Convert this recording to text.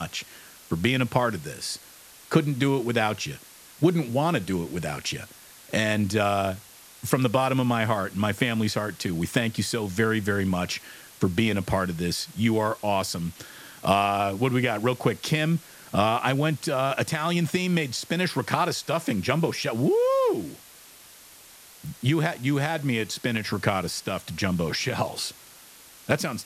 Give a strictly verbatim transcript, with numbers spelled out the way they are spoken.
much for being a part of this. Couldn't do it without you. Wouldn't want to do it without you. And uh, from the bottom of my heart, and my family's heart too, we thank you so very, very much for being a part of this. You are awesome. Uh, what do we got? Real quick, Kim. Uh, I went uh, Italian theme, made spinach ricotta stuffing, jumbo shell. Woo! You had you had me at spinach ricotta stuffed jumbo shells. That sounds